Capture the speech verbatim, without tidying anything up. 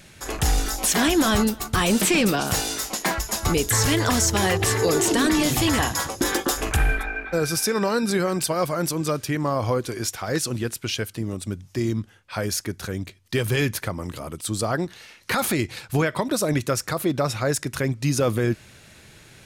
Zwei Mann, ein Thema. Mit Sven Oswald und Daniel Finger. Es ist zehn Uhr neun, Sie hören zwei auf eins. Unser Thema heute ist heiß und jetzt beschäftigen wir uns mit dem Heißgetränk der Welt, kann man geradezu sagen. Kaffee. Woher kommt es eigentlich, dass Kaffee das Heißgetränk dieser Welt